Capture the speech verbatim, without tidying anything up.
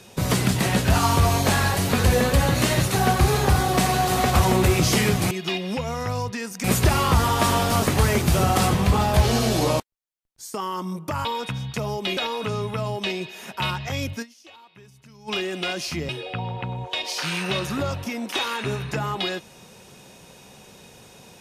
Some bones told me don't roll me. I ain't the sharpest tool in the shed. She was looking kind of dumb with